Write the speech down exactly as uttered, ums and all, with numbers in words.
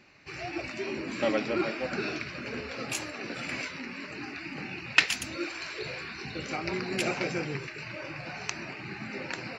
Давай, давай, давай.